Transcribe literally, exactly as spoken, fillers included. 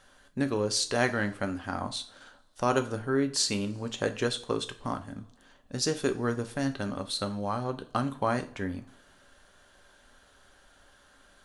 Nicholas, staggering from the house, thought of the hurried scene which had just closed upon him, as if it were the phantom of some wild, unquiet dream.